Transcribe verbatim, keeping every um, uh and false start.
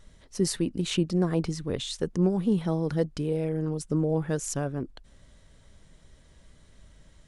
So sweetly she denied his wish, that the more he held her dear and was the more her servant.